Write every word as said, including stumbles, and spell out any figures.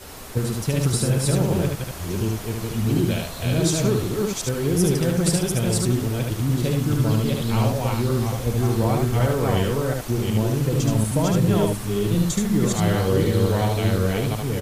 there's a ten percent penalty if you do that. And that's true. There is a ten percent penalty when if you take your money out of your, of your Roth I R A or with money that you funded into your I R A or Roth I R A.